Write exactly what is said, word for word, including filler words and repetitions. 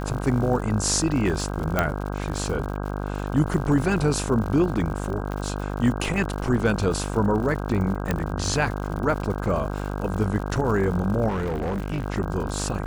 Something more insidious than that, she said. You could prevent us from building forts. You can't prevent us from erecting an exact replica of the Victoria Memorial on each of those sites.